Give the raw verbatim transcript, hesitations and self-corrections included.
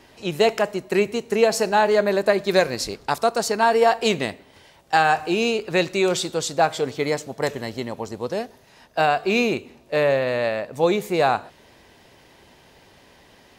Η δέκατη τρίτη, τρία σενάρια μελετάει η κυβέρνηση. Αυτά τα σενάρια είναι ε, η βελτίωση των συντάξεων χειρίας που πρέπει να γίνει οπωσδήποτε, ε, η ε, βοήθεια